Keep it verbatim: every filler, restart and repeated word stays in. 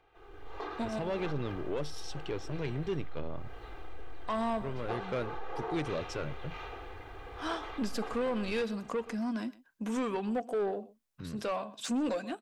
음. 사막에서는 뭐 오아시스 찾기가 상당히 힘드니까. 아 그러면 아. 일단 북극이 더 낫지 않을까? 근데 진짜 그런 이유에서는 그렇긴 하네. 물을 못 먹고 음. 진짜 죽는 거 아니야?